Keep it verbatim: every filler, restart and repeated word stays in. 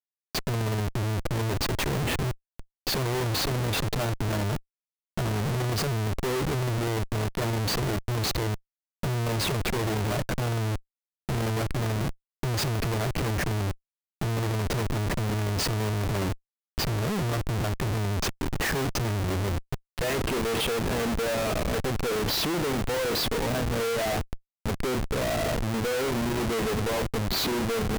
in that situation. So we have so much to talk about. Um, it was a great interview with my friends that we posted on monster trading dot com, and I recommend listening to that carefully. I'm not going to take them from me so long. So welcome back to the truth interview. Thank you, Richard, and uh, I think the soothing voice will have a, uh, a good, uh, very needed and welcome soothing